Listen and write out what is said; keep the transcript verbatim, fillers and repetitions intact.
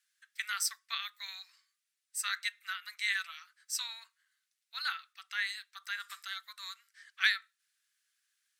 Pinasok pa ako sa gitna ng giyera. So, wala. Patay, patay na patay ako doon. Ay,